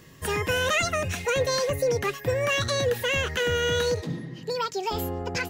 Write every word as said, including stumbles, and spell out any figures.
So, but I hope one day you'll see me for who I am inside. Miraculous, the